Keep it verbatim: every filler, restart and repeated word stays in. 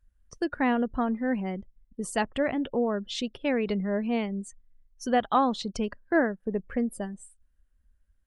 to the crown upon her head, the scepter and orb she carried in her hands, so that all should take her for the princess.